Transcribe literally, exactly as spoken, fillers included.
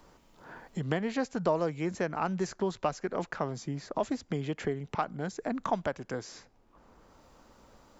It manages the dollar against an undisclosed basket of currencies of its major trading partners and competitors.